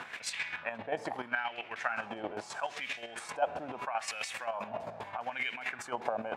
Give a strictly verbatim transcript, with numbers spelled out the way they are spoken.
And basically now what we're trying to do is help people step through the process from, I want to get my concealed permit,